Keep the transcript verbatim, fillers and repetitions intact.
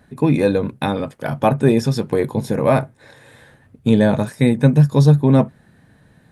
Uy, a lo- a- aparte de eso se puede conservar. Y la verdad es que hay tantas cosas que una